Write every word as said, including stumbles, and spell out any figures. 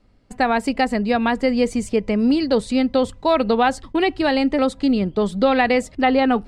La canasta básica ascendió a más de diecisiete mil doscientos córdobas, un equivalente a los quinientos dólares. Daliano